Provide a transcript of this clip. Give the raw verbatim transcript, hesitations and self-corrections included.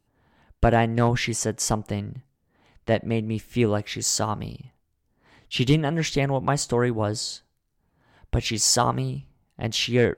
But I know she said something that made me feel like she saw me. She didn't understand what my story was, but she saw me, and she